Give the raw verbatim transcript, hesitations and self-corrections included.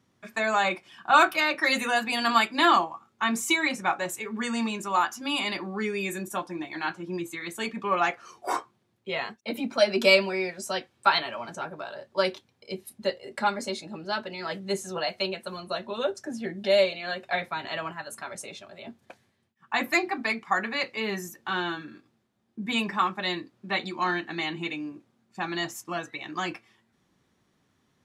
If they're like, okay, crazy lesbian, and I'm like, no, I'm serious about this. It really means a lot to me, and it really is insulting that you're not taking me seriously. People are like, whew. Yeah. If you play the game where you're just like, fine, I don't want to talk about it. Like, if the conversation comes up and you're like, this is what I think, and someone's like, well, that's because you're gay, and you're like, all right, fine, I don't want to have this conversation with you. I think a big part of it is um, being confident that you aren't a man-hating feminist lesbian. Like,